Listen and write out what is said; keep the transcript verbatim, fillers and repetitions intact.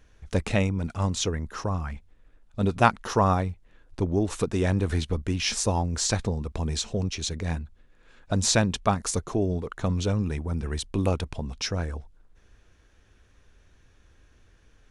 There came an answering cry, and at that cry the wolf at the end of his babiche thong settled upon his haunches again, and sent back the call that comes only when there is blood upon the trail.